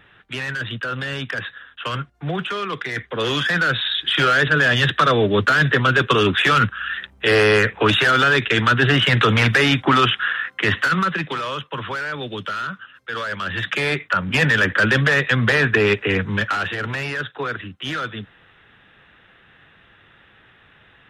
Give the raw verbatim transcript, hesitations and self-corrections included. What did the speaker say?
vienen a citas médicas. Son mucho lo que producen las ciudades aledañas para Bogotá en temas de producción. Eh, hoy se habla de que hay más de seiscientos mil vehículos que están matriculados por fuera de Bogotá, pero además es que también el alcalde en vez, en vez de eh, hacer medidas coercitivas de